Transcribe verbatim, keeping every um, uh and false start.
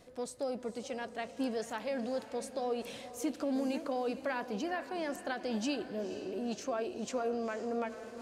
Postoj për të qenë atraktive, sa herë duhet postoj, si të komunikoj, pra të gjitha këto janë strategji, i quaj në